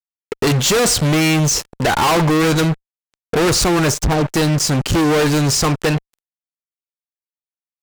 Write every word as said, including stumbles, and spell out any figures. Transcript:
It just means the algorithm, or someone has typed in some keywords into something,